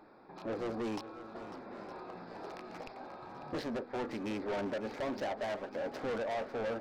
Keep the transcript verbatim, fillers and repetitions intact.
This is the this is the Portuguese one, but it's from South Africa. It's for the R four.